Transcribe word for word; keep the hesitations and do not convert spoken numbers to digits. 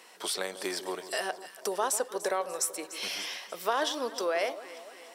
последните избори? Това са подробности. Mm-hmm. Важното е